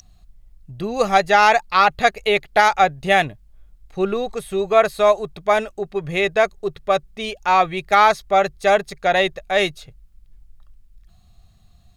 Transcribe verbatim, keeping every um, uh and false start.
दू हजार आठक एकटा अध्ययन, फ्लूक सुगरसँ उत्पन्न उपभेदक उत्पत्ति आ विकास पर चर्च करैत अछि।